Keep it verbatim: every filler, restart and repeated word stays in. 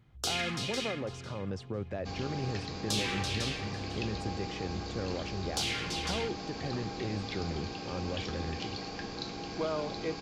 Um, one of our Lex columnists wrote that Germany has been like a junk in its addiction to Russian gas. How dependent is Germany on Russian energy? Well, it